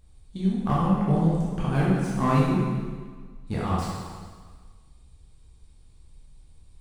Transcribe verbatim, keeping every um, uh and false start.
"You aren't one of the pirates, are you?" he asked.